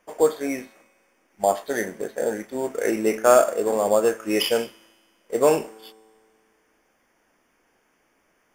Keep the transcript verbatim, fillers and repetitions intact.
Of course, he is master in this. ঋতুর এই লেখা এবং আমাদের ক্রিয়েশন এবং